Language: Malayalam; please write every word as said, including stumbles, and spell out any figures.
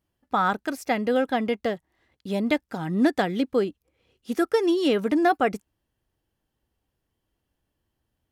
പാർക്കർ സ്റ്റണ്ടുകൾ കണ്ടിട്ട് എൻറെ കണ്ണു തള്ളിപ്പോയി. ഇതൊക്കെ നീ എവിടുന്നാ പഠി